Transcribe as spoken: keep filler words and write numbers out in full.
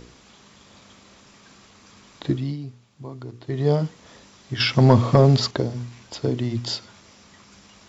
Три богатыря и шамаханская царица.